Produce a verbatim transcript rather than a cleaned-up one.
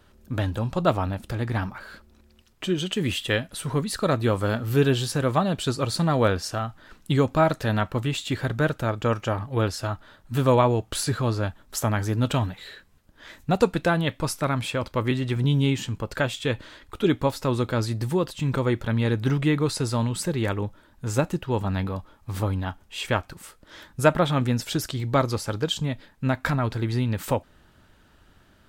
będą podawane w telegramach. Czy rzeczywiście słuchowisko radiowe wyreżyserowane przez Orsona Wellesa i oparte na powieści Herberta George'a Wellesa wywołało psychozę w Stanach Zjednoczonych? Na to pytanie postaram się odpowiedzieć w niniejszym podcaście, który powstał z okazji dwuodcinkowej premiery drugiego sezonu serialu zatytułowanego Wojna Światów. Zapraszam więc wszystkich bardzo serdecznie na kanał telewizyjny F O P.